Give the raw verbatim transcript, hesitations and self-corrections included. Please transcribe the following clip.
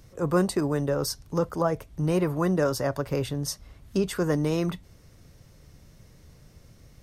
Ubuntu windows look like native Windows applications, each with a named